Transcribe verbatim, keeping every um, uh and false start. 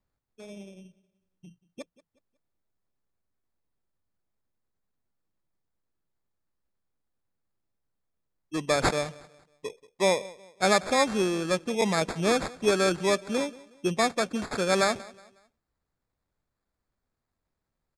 Le Barça. Bon, à l'absence de Lautaro Martinez, qui est le joueur clé, je ne pense pas qu'il sera là.